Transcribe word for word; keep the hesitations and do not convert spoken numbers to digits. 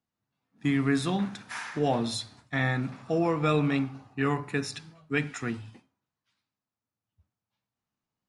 The result was an overwhelming Yorkist victory.